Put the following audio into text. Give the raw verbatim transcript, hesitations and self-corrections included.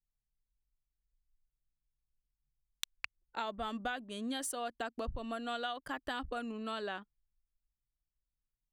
Alban Bagbee nye sewɔtakpeƒemenɔlawo katã ƒe nunɔla.